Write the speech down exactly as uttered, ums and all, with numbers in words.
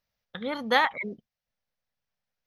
غير ده ال